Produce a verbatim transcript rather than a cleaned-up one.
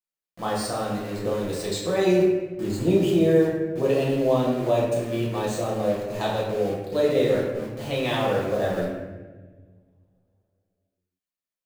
My son is going to sixth grade, he's new here. Would anyone like to meet my son, like have like a little play date or hang out or whatever?